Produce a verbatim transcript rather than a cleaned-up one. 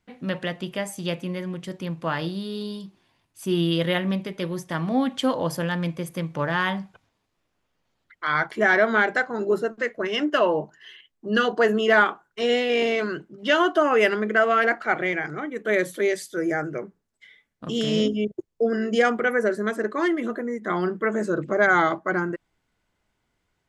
Me platicas si ya tienes mucho tiempo ahí, si realmente te gusta mucho o solamente es temporal. Ah, claro, Marta, con gusto te cuento. No, pues mira, eh, yo todavía no me he graduado de la carrera, ¿no? Yo todavía estoy estudiando. Ok, Y un día un profesor se me acercó y me dijo que necesitaba un profesor para, para